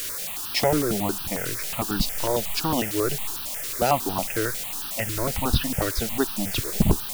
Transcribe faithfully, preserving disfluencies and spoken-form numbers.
Chorleywood Parish covers all of Chorleywood, Loudwater, and northwestern parts of Rickmansworth.